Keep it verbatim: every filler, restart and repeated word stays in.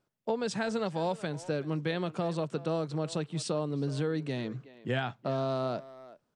Ole Miss has enough offense that when Bama calls off the dogs, much like you saw in the Missouri game, yeah, uh,